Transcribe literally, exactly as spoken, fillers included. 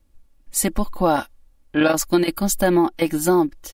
C'est pourquoi, lorsqu'on est constamment exempt